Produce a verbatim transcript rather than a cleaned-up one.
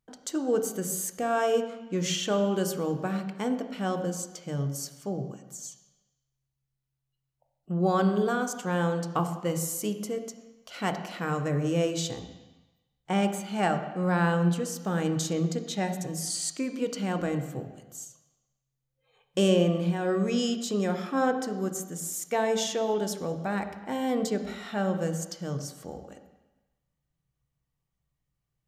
towards the sky, your shoulders roll back and the pelvis tilts forwards. One last round of this seated cat-cow variation. Exhale, round your spine, chin to chest, and scoop your tailbone forwards. Inhale, reaching your heart towards the sky, shoulders roll back and your pelvis tilts forward.